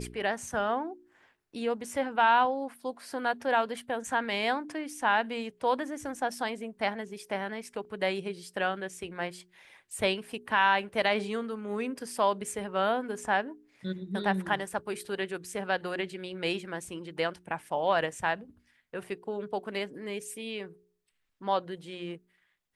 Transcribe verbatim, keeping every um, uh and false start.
respiração e observar o fluxo natural dos pensamentos, sabe? E todas as sensações internas e externas que eu puder ir registrando, assim, mas sem ficar interagindo muito, só observando, sabe? Uhum. Tentar ficar nessa postura de observadora de mim mesma, assim, de dentro para fora, sabe? Eu fico um pouco ne- nesse modo de